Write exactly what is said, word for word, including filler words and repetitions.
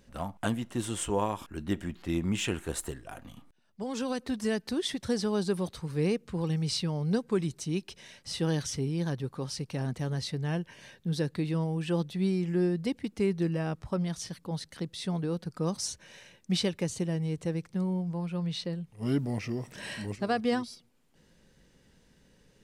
dans Invité ce soir, le député Michel Castellani. Bonjour à toutes et à tous, je suis très heureuse de vous retrouver pour l'émission Nos Politiques sur R C I, Radio Corsica International. Nous accueillons aujourd'hui le député de la première circonscription de Haute-Corse. Michel Castellani est avec nous. Bonjour Michel. Oui, bonjour. bonjour Ça va bien ?